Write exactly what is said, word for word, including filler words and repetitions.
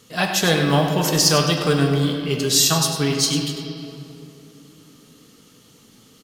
Actuellement professeur d'économie et de sciences politiques